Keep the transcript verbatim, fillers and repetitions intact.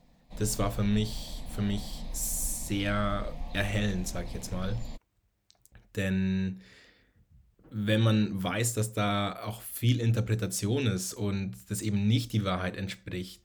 das war für mich, für mich sehr erhellend, sag ich jetzt mal. Denn wenn man weiß, dass da auch viel Interpretation ist und das eben nicht die Wahrheit entspricht,